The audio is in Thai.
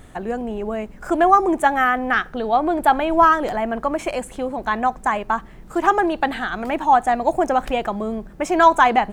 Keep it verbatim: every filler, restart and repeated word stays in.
เรื่องนี้เว้ยคือไม่ว่ามึงจะงานหนักหรือว่ามึงจะไม่ว่างหรืออะไรมันก็ไม่ใช่ excuse ของการนอกใจปะคือถ้ามันมีปัญหามันไม่พอใจมันก็ควรจะมาเคลียร์กับมึงไม่ใช่นอกใจแบบ